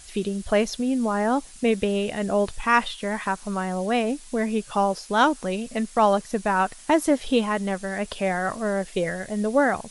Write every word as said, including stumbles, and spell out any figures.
feeding place, meanwhile, may be an old pasture half a mile away, where he calls loudly and frolics about as if he had never a care or a fear in the world.